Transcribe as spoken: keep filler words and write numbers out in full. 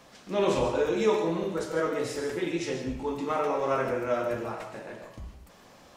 Non lo so, io comunque spero di essere felice e di continuare a lavorare per, per l'arte, ecco.